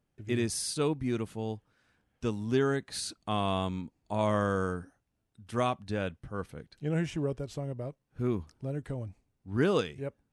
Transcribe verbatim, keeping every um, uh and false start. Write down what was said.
It is so beautiful. The lyrics um, are drop dead perfect. You know who she wrote that song about? Who? Leonard Cohen. Really? Yep.